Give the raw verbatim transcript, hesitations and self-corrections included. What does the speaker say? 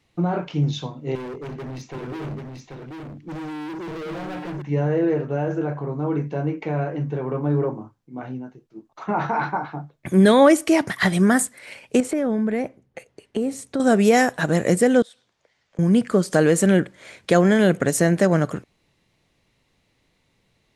Atkinson, eh, el de míster Bean, de míster Bean, y, y revela una cantidad de verdades de la corona británica entre broma y broma. Imagínate tú. No, es que ap- además ese hombre es todavía, a ver, es de los únicos tal vez en el, que aún en el presente, bueno, creo